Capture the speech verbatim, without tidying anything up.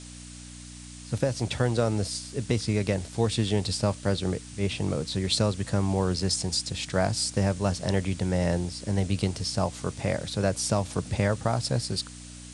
So fasting turns on this, it basically, again, forces you into self-preservation mode. So your cells become more resistant to stress, they have less energy demands, and they begin to self-repair. So that self-repair process is